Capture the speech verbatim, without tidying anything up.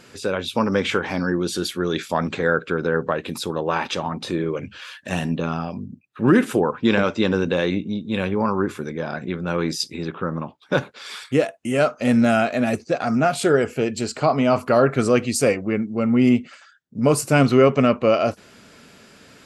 I said, I just wanted to make sure Henry was this really fun character that everybody can sort of latch onto and and um, root for. You know, at the end of the day, you, you know, you want to root for the guy, even though he's he's a criminal. yeah, yeah, and uh, and I th- I'm not sure if it just caught me off guard because, like you say, when when we most of the times we open up a, a